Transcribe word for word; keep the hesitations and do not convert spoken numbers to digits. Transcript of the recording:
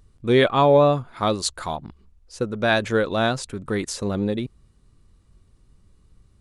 "The hour has come," said the Badger at last, with great solemnity.